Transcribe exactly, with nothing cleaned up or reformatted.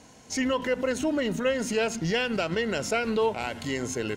sino que presume influencias y anda amenazando a quien se le